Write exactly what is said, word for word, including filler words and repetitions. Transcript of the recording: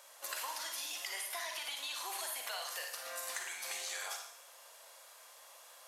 Vendredi, la Star Academy rouvre ses portes. Que le meilleur